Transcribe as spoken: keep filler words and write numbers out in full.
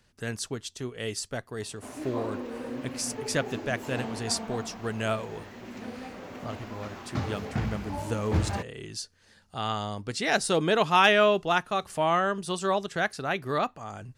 then switched to a Spec Racer Ford, ex- except that back then it was a sports Renault. A lot of people are too young to remember those days. Um, but yeah, so Mid-Ohio, Blackhawk Farms, those are all the tracks that I grew up on.